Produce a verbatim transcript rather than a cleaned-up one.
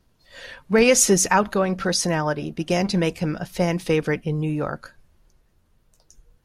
Reyes's outgoing personality began to make him a fan favorite in New York.